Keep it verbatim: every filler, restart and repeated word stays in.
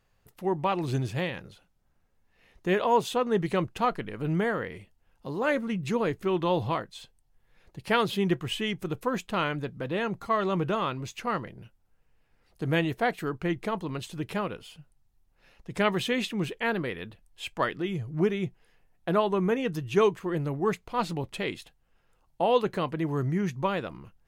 four bottles in his hands. They had all suddenly become talkative and merry. A lively joy filled all hearts. The Count seemed to perceive for the first time that Madame Carre Lamadon was charming. The manufacturer paid compliments to the Countess. The conversation was animated, sprightly, witty, and although many of the jokes were in the worst possible taste, all the company were amused by them,